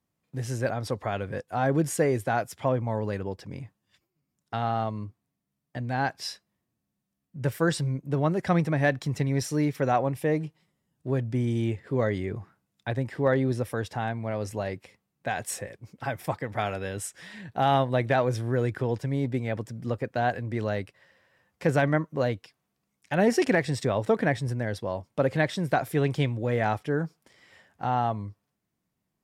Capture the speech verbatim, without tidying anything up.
This is it. I'm so proud of it. I would say is that's probably more relatable to me. Um, and that the first, the one that coming to my head continuously for that one, Fig, would be Who Are You? I think Who Are You was the first time when I was like, that's it. I'm fucking proud of this. Um, like that was really cool to me, being able to look at that and be like, cause I remember like, and I say Connections too. I'll throw Connections in there as well, but a Connections, that feeling came way after. Um,